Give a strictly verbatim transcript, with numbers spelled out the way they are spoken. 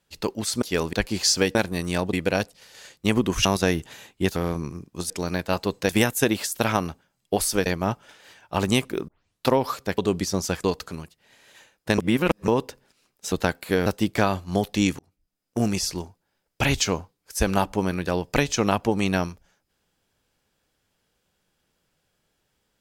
to usmrtil, takých sveternení alebo vybrať, nebudú naozaj, je to vzlené táto te viacerých strán osvetéma, ale niek- troch tak podoby som sa chcel dotknúť. Ten bývalý bod sa tak týka motívu, úmyslu. Prečo chcem napomenúť, alebo prečo napomínam